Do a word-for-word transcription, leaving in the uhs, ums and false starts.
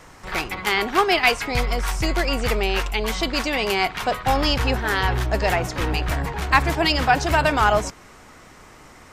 Cream. And homemade ice cream is super easy to make, and you should be doing it, but only if you have a good ice cream maker. After putting a bunch of other models